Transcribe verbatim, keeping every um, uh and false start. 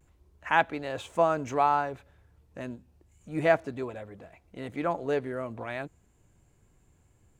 happiness, fun, drive, then you have to do it every day. And if you don't live your own brand,